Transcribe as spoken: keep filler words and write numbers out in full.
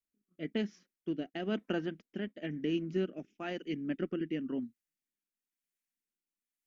It is to the ever-present threat and danger of fire in metropolitan Rome.